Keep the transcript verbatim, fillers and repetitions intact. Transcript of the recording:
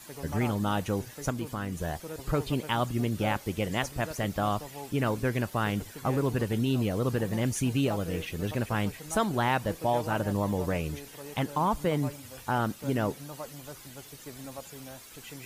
adrenal nodule, somebody finds a protein albumin gap, they get an S P E P sent off, you know, they're going to find a little bit of anemia, a little bit of an M C V elevation. There's going to find some lab that falls out of the normal range. And often, um, you know,